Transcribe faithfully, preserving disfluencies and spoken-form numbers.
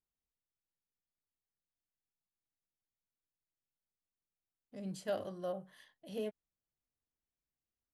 ان شاء الله. هي